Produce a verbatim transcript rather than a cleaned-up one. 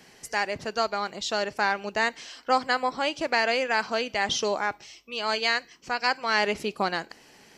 در ابتدا به آن اشاره فرمودند، راهنماهایی که برای رهایی در شعب می آیند فقط معرفی کنند.